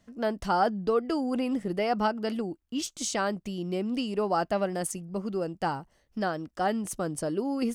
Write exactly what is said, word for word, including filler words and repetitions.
ನನ್ ದೊಡ್ಡ್ ಊರಿನ್ ಹೃದಯಭಾಗ್ದಲ್ಲೂ ಇಷ್ಟ್ ಶಾಂತಿ, ನೆಮ್ದಿ ಇರೋ ವಾತಾವರಣ ಸಿಗ್ಬಹುದು ಅಂತ ನಾನ್ ಕನ್ಸ್ ಮನ್ಸಲ್ಲೂ ಊಹಿಸಿರ್ಲಿಲ್ಲ.